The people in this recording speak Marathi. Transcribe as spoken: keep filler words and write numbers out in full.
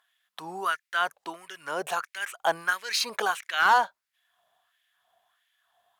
तू आता तोंड न झाकताच अन्नावर शिंकलास का?